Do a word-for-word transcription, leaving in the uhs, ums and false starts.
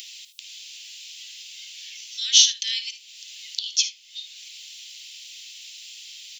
Маша давит нить.